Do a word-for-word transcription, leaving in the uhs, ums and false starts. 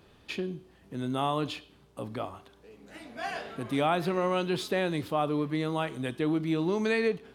in the knowledge of God. Amen. That the eyes of our understanding, Father, would be enlightened, that there would be illuminated